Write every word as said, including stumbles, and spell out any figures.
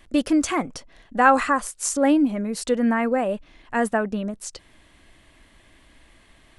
Be content, thou hast slain him who stood in thy way, as thou deemedst.